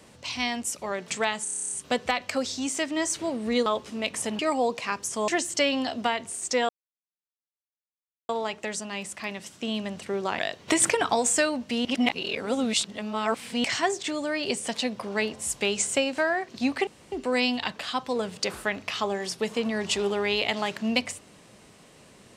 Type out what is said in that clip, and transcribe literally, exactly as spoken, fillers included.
pants or a dress, but that cohesiveness will really help mix in your whole capsule. Interesting, but still like there's a nice kind of theme and through line. This can also be because jewelry is such a great space saver. You can bring a couple of different colors within your jewelry and like mix